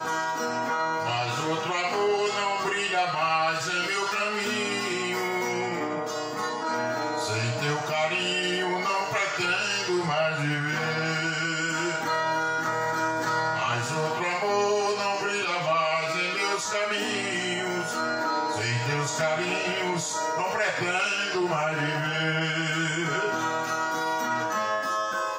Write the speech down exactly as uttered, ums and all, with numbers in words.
Mas outro amor não brilha mais em meu caminho. Sem teu carinho não pretendo mais viver. Mas outro amor não brilha mais em meus caminhos. Sem teus carinhos não pretendo mais viver.